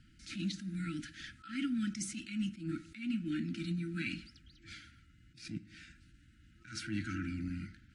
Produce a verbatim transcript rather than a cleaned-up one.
Change the world. I don't want to see anything or anyone get in your way. See, that's where you go to learning.